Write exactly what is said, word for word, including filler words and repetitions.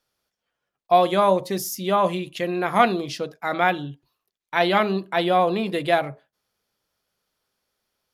آیات سیاهی که نهان می شد عمل، عیان عیانی دگر